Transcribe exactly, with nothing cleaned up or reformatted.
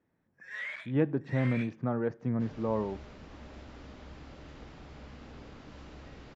Yet the chairman is not resting on his laurels.